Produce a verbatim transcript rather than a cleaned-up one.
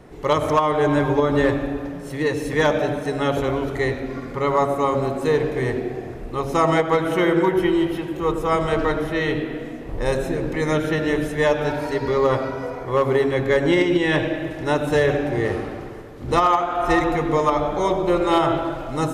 прославленной в лоне святости нашей Русской Православной Церкви. Но самое большое мученичество, самые большие э, приношения в святости было во время гонения на церкви. Да, церковь была отдана на